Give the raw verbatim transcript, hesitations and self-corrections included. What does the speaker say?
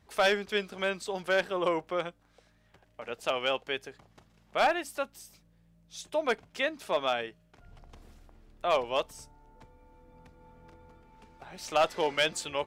vijfentwintig mensen omvergelopen. Oh, dat zou wel pittig. Waar is dat stomme kind van mij? Oh, wat? Hij slaat gewoon mensen nog.